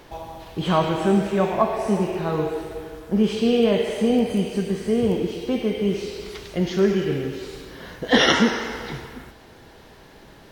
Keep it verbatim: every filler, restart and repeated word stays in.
Ich habe fünf Joch Ochsen gekauft und ich gehe jetzt hin, sie zu besehen. Ich bitte dich, entschuldige mich.